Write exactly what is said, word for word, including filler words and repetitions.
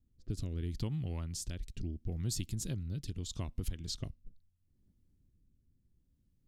detaljrikdom og en sterk tro på musikkens evne til å skape fellesskap.